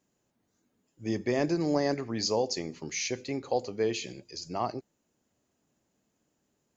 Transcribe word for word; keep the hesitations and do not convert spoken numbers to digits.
The abandoned land resulting from shifting cultivation is not included